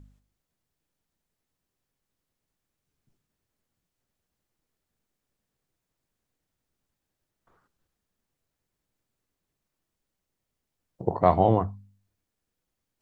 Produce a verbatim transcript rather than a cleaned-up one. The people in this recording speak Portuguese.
Oklahoma?